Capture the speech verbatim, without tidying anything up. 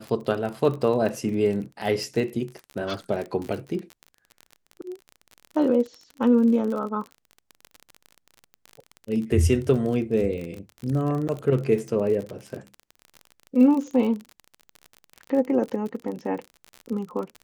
foto a la foto, así bien aesthetic, nada más para compartir. Tal vez algún día lo haga. Y te siento muy de, no, no creo que esto vaya a pasar. No sé, creo que lo tengo que pensar mejor.